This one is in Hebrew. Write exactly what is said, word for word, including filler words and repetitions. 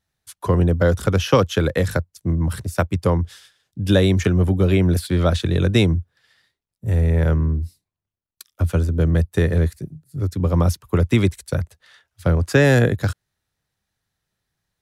כל מיני בעיות חדשות של איך את מכניסה פתאום דליים של מבוגרים לסביבה של ילדים. אבל זה באמת, זאת ברמה הספקולטיבית קצת. אבל אני רוצה כך